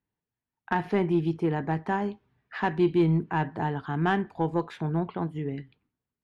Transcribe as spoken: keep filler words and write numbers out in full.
Afin d'éviter la bataille, Habib ibn Abd al-Rahman provoque son oncle en duel.